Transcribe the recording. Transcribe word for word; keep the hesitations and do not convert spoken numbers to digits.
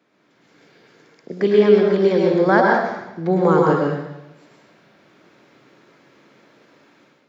Глен Глен Глад бумага.